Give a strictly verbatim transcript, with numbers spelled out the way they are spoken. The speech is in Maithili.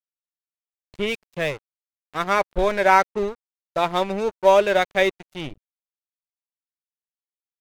ठीक छै, अहाँ फोन राखू तऽ हमहुँ कॉल रखैत छी।